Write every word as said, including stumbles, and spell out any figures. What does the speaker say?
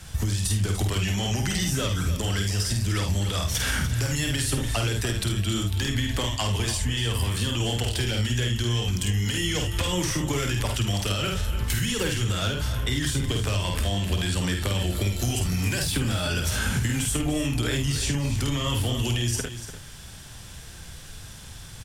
Dispositif d'accompagnement mobilisable dans l'exercice de leur mandat. Damien Besson, à la tête de D B Pain à Bressuire, vient de remporter la médaille d'or du meilleur pain au chocolat départemental, puis régional, et il se prépare à prendre désormais part au concours national. Une seconde édition demain, vendredi.